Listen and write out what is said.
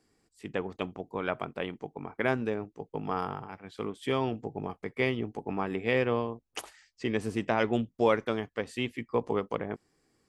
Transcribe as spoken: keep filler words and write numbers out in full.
Si te gusta un poco la pantalla un poco más grande, un poco más resolución, un poco más pequeño, un poco más ligero. Si necesitas algún puerto en específico, porque por ejemplo,